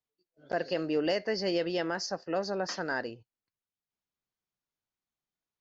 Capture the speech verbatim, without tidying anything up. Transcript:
Perquè en Violeta ja hi havia massa flors a l'escenari.